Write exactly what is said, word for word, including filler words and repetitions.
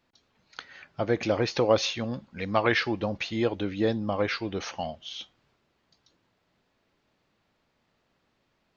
Avec la Restauration, les maréchaux d'Empire deviennent maréchaux de France.